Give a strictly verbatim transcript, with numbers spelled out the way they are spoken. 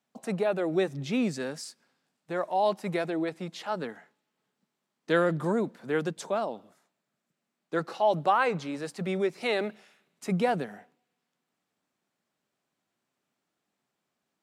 together with Jesus, they're all together with each other. They're a group. They're the twelve. They're called by Jesus to be with him together.